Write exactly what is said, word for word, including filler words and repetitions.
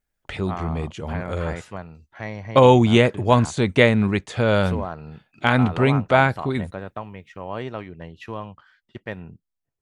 pilgrimage on earth. Oh, yet once again return and bring back with